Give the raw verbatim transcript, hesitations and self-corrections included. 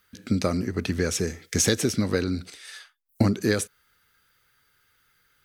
dann über diverse Gesetzesnovellen. Und erst